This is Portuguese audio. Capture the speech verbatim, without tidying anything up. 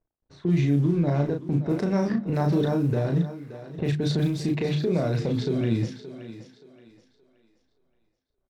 surgiu do nada, com tanta na- naturalidade, que as pessoas não se questionaram, sabe, sobre isso.